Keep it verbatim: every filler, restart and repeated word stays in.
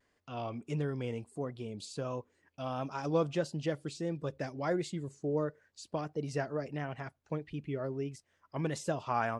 um, in the remaining four games. So um, I love Justin Jefferson, but that wide receiver four spot that he's at right now in half point P P R leagues, I'm going to sell high on